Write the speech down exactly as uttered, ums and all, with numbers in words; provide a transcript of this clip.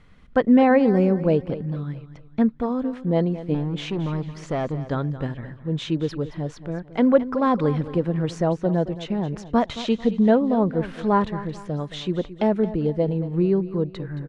But Mary lay awake at night and thought of many things she might have said and done better when she was with Hesper, and would gladly have given herself another chance, but she could no longer flatter herself she would ever be of any real good to her.